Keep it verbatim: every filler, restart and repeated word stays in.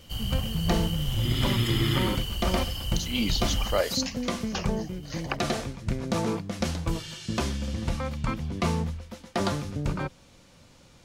Jesus Christ.